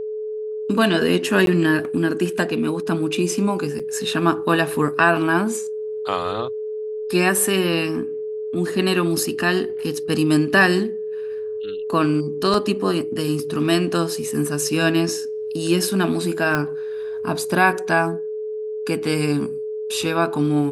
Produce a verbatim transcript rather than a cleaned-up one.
Bueno, de hecho hay una, un artista que me gusta muchísimo que se, se llama Olafur Arnalds, Ah, que hace un género musical experimental mm, con todo tipo de, de instrumentos y sensaciones, y es una música abstracta que te lleva como